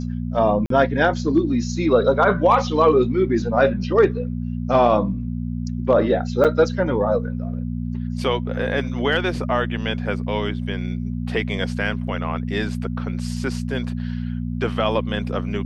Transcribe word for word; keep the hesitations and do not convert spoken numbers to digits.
Um, and I can absolutely see, like, like I've watched a lot of those movies and I've enjoyed them. Um, but yeah, so that, that's kind of where I land on it. So, and where this argument has always been taking a standpoint on is the consistent development of new